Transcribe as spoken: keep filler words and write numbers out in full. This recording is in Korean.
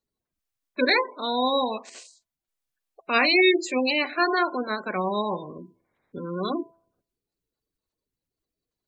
그래? 어, 과일 중에 하나구나, 그럼. 응?